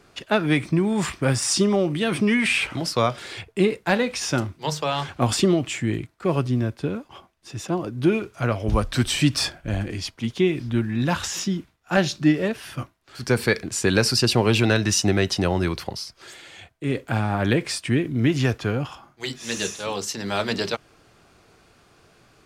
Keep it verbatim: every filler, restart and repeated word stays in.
Avec nous, bah Simon, bienvenue. Bonsoir. Et Alex. Bonsoir. Alors Simon, tu es coordinateur, c'est ça, de, alors on va tout de suite euh, expliquer, de l'A R C I H D F. Tout à fait, c'est l'Association régionale des cinémas itinérants des Hauts-de-France. Et Alex, tu es médiateur. Oui, médiateur au cinéma, médiateur.